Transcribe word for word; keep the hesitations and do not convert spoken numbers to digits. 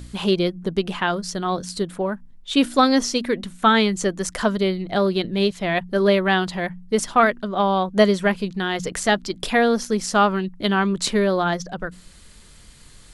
hated the big house and all it stood for. She flung a secret defiance at this coveted and elegant Mayfair that lay around her, this heart of all that is recognized, accepted, carelessly sovereign in our materialized upper.